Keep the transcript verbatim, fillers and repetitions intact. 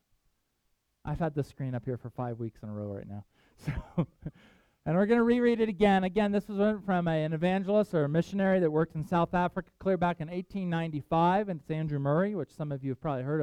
I've had this screen up here for five weeks in a row right now. So, and we're going to reread it again. Again, this was from a, an evangelist or a missionary that worked in South Africa clear back in eighteen ninety-five, and it's Andrew Murray, which some of you have probably heard of.